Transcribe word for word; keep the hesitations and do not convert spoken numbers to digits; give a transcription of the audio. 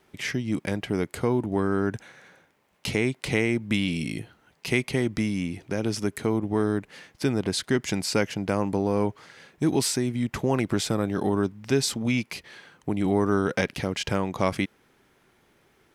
Make sure you enter the code word K K B. K K B, that is the code word. It's in the description section down below. It will save you twenty percent on your order this week when you order at Couchtown Coffee.